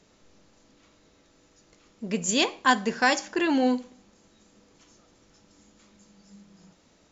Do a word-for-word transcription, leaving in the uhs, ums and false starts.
где отдыхать в крыму